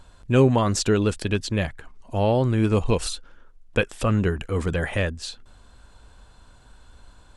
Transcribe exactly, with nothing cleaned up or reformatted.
No monster lifted its neck. All knew the hoofs that thundered over their heads.